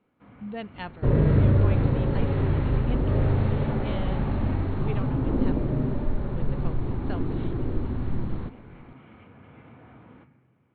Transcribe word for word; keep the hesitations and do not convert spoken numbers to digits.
than ever. You're going to be isolated indoors, and we don't know what's happening with the COVID. So